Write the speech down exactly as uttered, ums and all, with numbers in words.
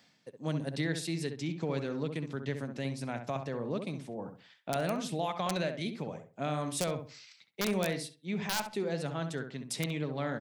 when a deer sees a decoy, they're looking for different things than I thought they were looking for. Uh, they don't just lock onto that decoy. Um, so anyways, you have to, as a hunter, continue to learn.